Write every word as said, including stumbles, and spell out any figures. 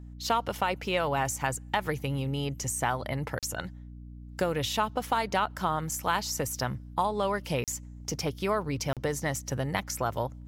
Shopify P O S has everything you need to sell in person. Go to shopify.com slash system, all lowercase, to take your retail business to the next level